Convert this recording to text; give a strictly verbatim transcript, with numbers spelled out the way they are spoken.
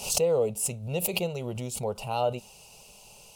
Steroids significantly reduce mortality